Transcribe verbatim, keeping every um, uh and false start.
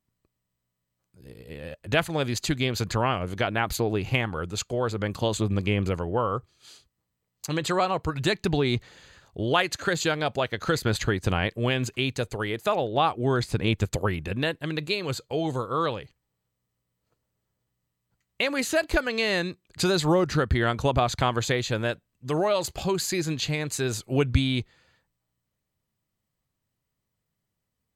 definitely these two games in Toronto have gotten absolutely hammered. The scores have been closer than the games ever were. I mean, Toronto predictably lights Chris Young up like a Christmas tree tonight, wins eight to three. It felt a lot worse than eight to three, didn't it? I mean, the game was over early. And we said coming in to this road trip here on Clubhouse Conversation that the Royals' postseason chances would be